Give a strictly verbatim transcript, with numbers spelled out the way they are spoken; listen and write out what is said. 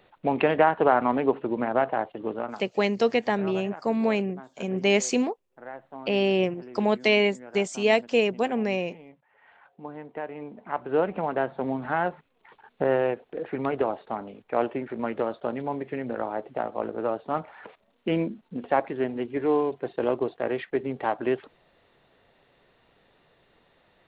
Te cuento que también como en, en décimo, eh, como te decía que, bueno, me... مهمترین ابزاری که ما دستمون هست فیلم‌های داستانی که حالا تو این فیلم‌های داستانی ما میتونیم به راحتی در قالب داستان این سبک زندگی رو به اصطلاح گسترش بدیم، تبلیغ